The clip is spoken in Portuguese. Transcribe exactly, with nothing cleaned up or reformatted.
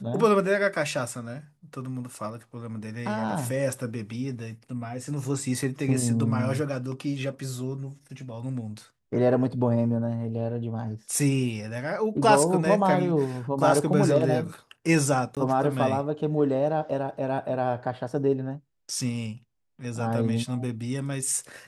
O né? problema dele era a cachaça, né? Todo mundo fala que o problema dele era Ah, festa, bebida e tudo mais. Se não fosse isso, ele teria sido o maior sim. jogador que já pisou no futebol no mundo. Ele era muito boêmio, né? Ele era demais. Sim, ele era o Igual clássico, o né? Cari... Romário, Romário Clássico com mulher, né? brasileiro. Exato, outro Romário também. falava que mulher era, era, era, era a cachaça dele, né? Sim, Aí, exatamente. Não bebia, mas